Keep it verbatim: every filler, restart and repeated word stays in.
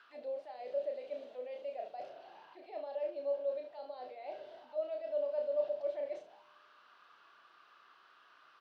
दूर से आए तो थे लेकिन डोनेट नहीं कर पाए क्योंकि हमारा हीमोग्लोबिन कम आ गया है। दोनों के दोनों का दोनों कुपोषण के